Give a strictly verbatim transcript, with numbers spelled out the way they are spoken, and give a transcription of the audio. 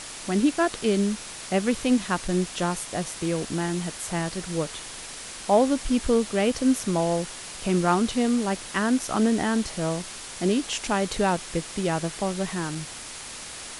When he got in, everything happened just as the old man had said it would. All the people, great and small, came round him like ants on an ant-hill, and each tried to outbid the other for the ham.